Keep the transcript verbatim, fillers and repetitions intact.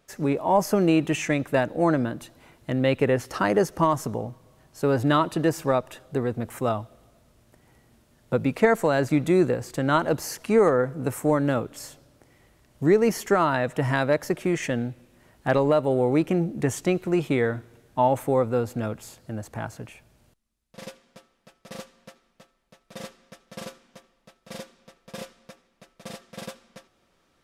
We also need to shrink that ornament and make it as tight as possible so as not to disrupt the rhythmic flow. But be careful as you do this to not obscure the four notes. Really strive to have execution at a level where we can distinctly hear all four of those notes in this passage.